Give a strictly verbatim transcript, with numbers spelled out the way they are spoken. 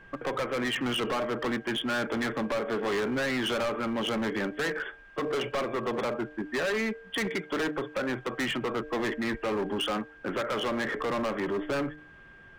pokazaliśmy, że barwy polityczne to nie są barwy wojenne i że razem możemy więcej. To też bardzo dobra decyzja i dzięki której powstanie sto pięćdziesiąt dodatkowych miejsc dla Lubuszan zakażonych koronawirusem.